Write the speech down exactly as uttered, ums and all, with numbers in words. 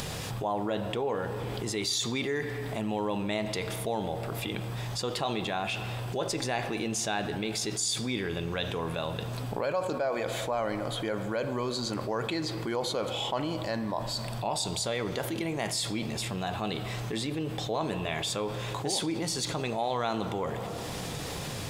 while Red Door is a sweeter and more romantic formal perfume. So tell me, Josh, what's exactly inside that makes it sweeter than Red Door Velvet? Right off the bat, we have flowery notes. We have red roses and orchids. We also have honey and musk. Awesome. So yeah, we're definitely getting that sweetness from that honey. There's even plum in there. So cool. The sweetness is coming all around the board.